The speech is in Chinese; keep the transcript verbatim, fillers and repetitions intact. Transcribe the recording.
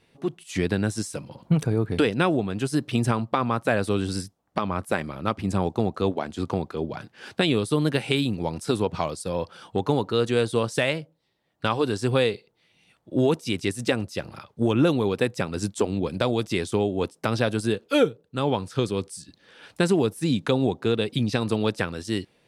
不觉得那是什么。嗯，可以 OK。对，那我们就是平常爸妈在的时候就是爸妈在嘛，那平常我跟我哥玩就是跟我哥玩，但有的时候那个黑影往厕所跑的时候，我跟我哥就会说谁，然后或者是会，我姐姐是这样讲啦，我认为我在讲的是中文，但我姐说我当下就是呃，然后往厕所指，但是我自己跟我哥的印象中，我讲的是